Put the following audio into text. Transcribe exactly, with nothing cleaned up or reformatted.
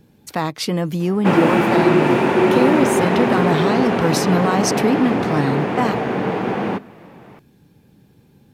Satisfaction of you and your family. Care is centered on a highly personalized treatment plan. That